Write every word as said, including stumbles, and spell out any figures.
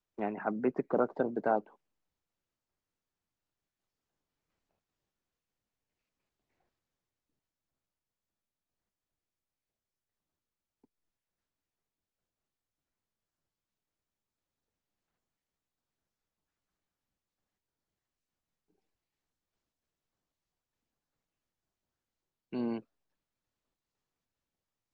يعني حبيت الكاركتر بتاعته. امم.